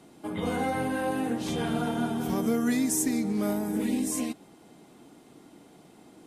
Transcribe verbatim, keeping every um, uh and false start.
Father, receive my receive